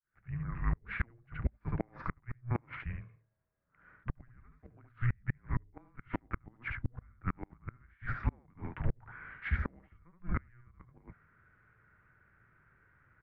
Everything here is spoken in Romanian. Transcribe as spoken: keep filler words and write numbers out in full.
Din rău și au început să bască prin mașini. După ele au mai suit din răbate și alte băci urâte la vedere și slabe la trup și s-au așezat lângă ele pe măr.